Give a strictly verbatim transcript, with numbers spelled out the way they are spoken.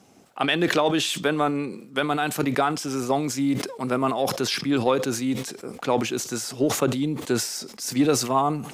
Am Ende glaube ich, wenn man, wenn man einfach die ganze Saison sieht und wenn man auch das Spiel heute sieht, glaube ich, ist es hochverdient, dass, dass wir das waren.